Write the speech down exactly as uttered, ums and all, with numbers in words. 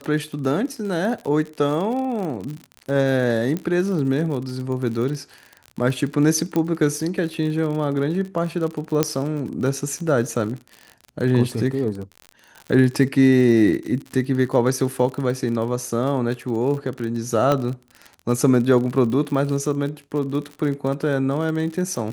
para estudantes, né? Ou então é, empresas mesmo, ou desenvolvedores. Mas, tipo, nesse público, assim, que atinge uma grande parte da população dessa cidade, sabe? A Com gente tem que, certeza. a gente tem que, e tem que ver qual vai ser o foco, que vai ser inovação, network, aprendizado, lançamento de algum produto, mas lançamento de produto, por enquanto, é, não é a minha intenção.